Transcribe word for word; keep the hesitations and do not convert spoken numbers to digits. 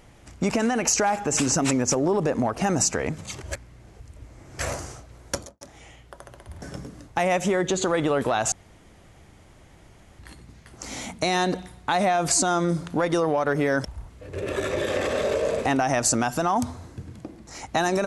You can then extract this into something that's a little bit more chemistry. I have here just a regular glass. And I have some regular water here. And I have some methanol. And I'm going to